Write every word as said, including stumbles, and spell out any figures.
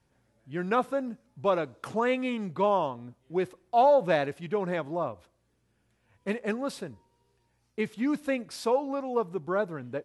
You're nothing but a clanging gong with all that if you don't have love. And, and listen, if you think so little of the brethren that